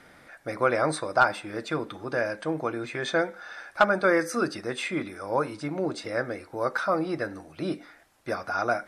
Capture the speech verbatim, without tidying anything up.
美国两所大学就读的中国留学生，他们对自己的去留以及目前美国抗疫的努力表达了